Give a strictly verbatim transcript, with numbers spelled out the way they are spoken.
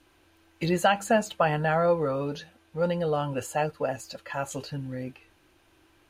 It is accessed by a narrow road running along the south-west of Castleton Rig.